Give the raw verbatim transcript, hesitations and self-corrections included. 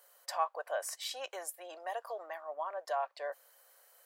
talk with us. She is the medical marijuana doctor